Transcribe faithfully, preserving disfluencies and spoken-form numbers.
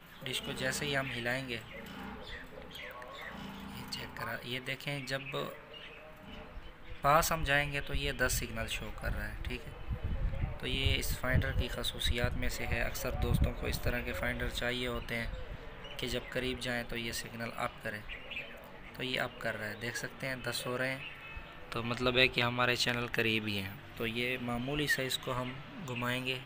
Dish को जैसे ही हम हिलाएंगे, ये चेक करा, ये देखें जब पास हम जाएंगे तो ये दस सिग्नल शो कर रहा है। ठीक है, तो ये इस फाइंडर की खसूसियात में से है। अक्सर दोस्तों को इस तरह के फाइंडर चाहिए होते हैं कि जब करीब जाएं तो ये सिग्नल अप करे। तो ये अप कर रहा है, देख सकते हैं दस हो रहे हैं, तो मतलब है कि हमारे चैनल करीब ही हैं। तो ये मामूली सा इसको हम घुमाएंगे